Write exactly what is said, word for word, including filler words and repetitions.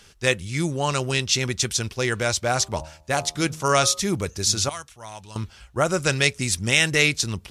that you want to win championships and play your best basketball. That's good for us too, but this is our problem. Rather than make these mandates and the